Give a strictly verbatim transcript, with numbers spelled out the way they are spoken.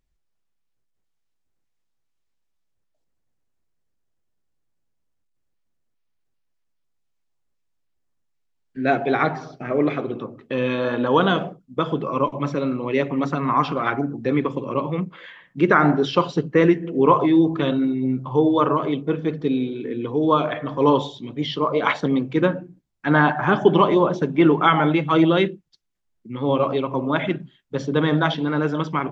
لا بالعكس، هقول لحضرتك، آه لو انا باخد اراء مثلا، وليكن مثلا عشرة قاعدين قدامي باخد ارائهم، جيت عند الشخص الثالث ورايه كان هو الراي البيرفكت، ال- اللي هو احنا خلاص مفيش راي احسن من كده، انا هاخد رايه واسجله، اعمل ليه هايلايت ان هو راي رقم واحد، بس ده ما يمنعش ان انا لازم اسمع